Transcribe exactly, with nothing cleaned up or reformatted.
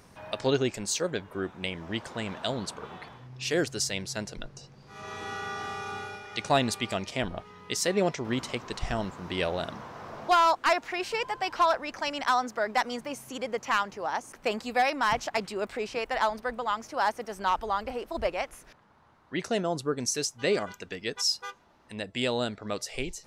A politically conservative group named Reclaim Ellensburg shares the same sentiment. Decline to speak on camera, they say they want to retake the town from B L M. Well, I appreciate that they call it Reclaiming Ellensburg. That means they ceded the town to us. Thank you very much. I do appreciate that Ellensburg belongs to us. It does not belong to hateful bigots. Reclaim Ellensburg insists they aren't the bigots, and that B L M promotes hate